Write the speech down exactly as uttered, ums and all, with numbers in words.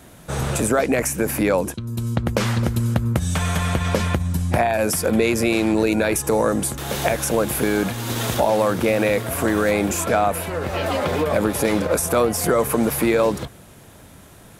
which is right next to the field. Has amazingly nice dorms, excellent food, all organic, free-range stuff, everything a stone's throw from the field.